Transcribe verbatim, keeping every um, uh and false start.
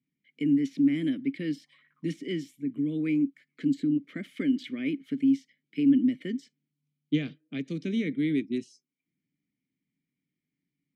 in this manner, because this is the growing consumer preference, right, for these payment methods? Yeah, I totally agree with this.